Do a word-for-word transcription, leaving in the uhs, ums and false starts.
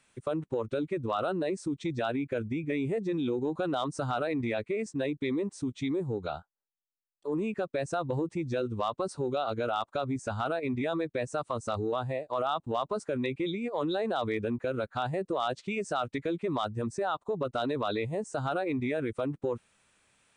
Fund portal के द्वारा नई सूची जारी कर दी गई है। जिन लोगों का नाम सहारा इंडिया के इस नई पेमेंट सूची में होगा उन्हीं का पैसा बहुत ही जल्द वापस होगा। अगर आपका भी सहारा इंडिया में पैसा फंसा हुआ है और आप वापस करने के लिए ऑनलाइन आवेदन कर रखा है तो आज की इस आर्टिकल के माध्यम से आपको बताने वाले हैं सहारा इंडिया रिफंड पोर्टल